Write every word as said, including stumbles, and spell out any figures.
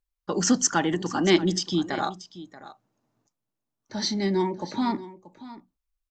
嘘つかれるとかね、道聞いたら。私ね、なんかパン、